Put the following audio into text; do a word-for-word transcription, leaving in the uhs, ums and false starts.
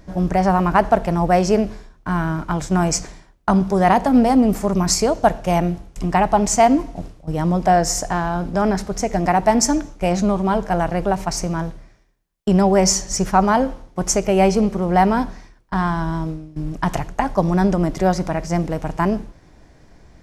compresa d'amagat perquè no ho vegin els nois. Empoderar també amb informació perquè encara pensem, o hi ha moltes dones potser que encara pensen que és normal que la regla faci mal. I no ho és. Si fa mal, pot ser que hi hagi un problema a tractar, com una endometriosi, per exemple. I per tant,